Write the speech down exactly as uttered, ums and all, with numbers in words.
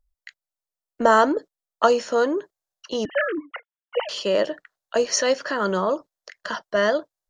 Mam, oedd hwn i gellir, oesoedd canol, capel,